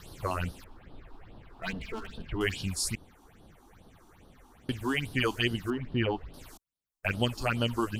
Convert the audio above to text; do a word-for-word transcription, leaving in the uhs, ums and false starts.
time. I'm sure situations. David Greenfield, David Greenfield, at one time member of the